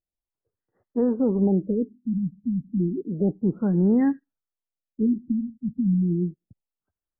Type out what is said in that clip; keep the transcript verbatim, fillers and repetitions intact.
És esmentat per Eustaqui d'Epifania, un cert etimoni.